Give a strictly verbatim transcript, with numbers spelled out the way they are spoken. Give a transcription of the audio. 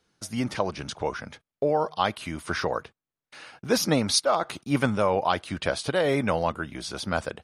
the intelligence quotient, or I Q for short. This name stuck even though I Q tests today no longer use this method.